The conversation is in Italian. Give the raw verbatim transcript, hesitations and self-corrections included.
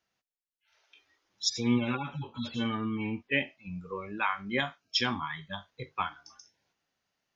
Segnalato occasionalmente in Groenlandia, Giamaica e Panama.